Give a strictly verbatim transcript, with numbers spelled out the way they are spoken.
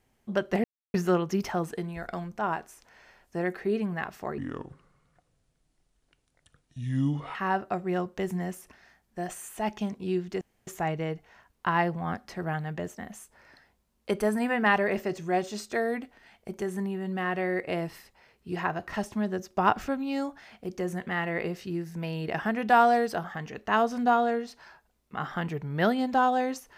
But there's little details in your own thoughts that are creating that for you. You have a real business the second you've decided, I want to run a business. It doesn't even matter if it's registered. It doesn't even matter if you have a customer that's bought from you. It doesn't matter if you've made one hundred dollars, one hundred thousand dollars, one hundred million dollars.